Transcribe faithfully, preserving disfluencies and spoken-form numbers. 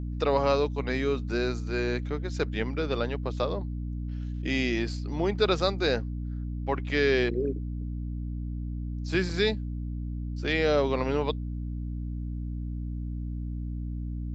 He trabajado con ellos desde, creo que septiembre del año pasado. Y es muy interesante porque... Sí, sí, sí. Sí, uh, con lo mismo